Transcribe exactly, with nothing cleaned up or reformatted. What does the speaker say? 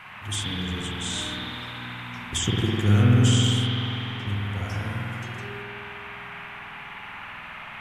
do Senhor Jesus. E suplicamos